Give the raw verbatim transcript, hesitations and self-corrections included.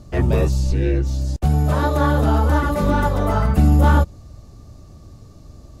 Nemesis.